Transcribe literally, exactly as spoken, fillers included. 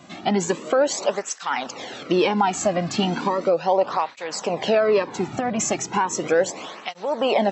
and is the first of its kind. The M I seventeen cargo helicopters can carry up to thirty-six passengers and will be an